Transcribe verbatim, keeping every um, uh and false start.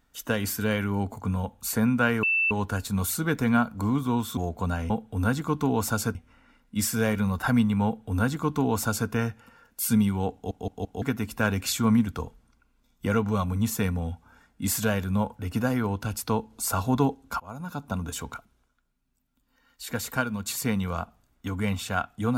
北イスラエル王国の先代王たちのすべてが偶像崇を行い、同じことをさせて、イスラエルの民にも同じことをさせて、罪を受けてきた歴史を見ると、ヤロブアムにせいもイスラエルの歴代王たちとさほど変わらなかったのでしょうか。しかし彼の治世には預言者ヨナ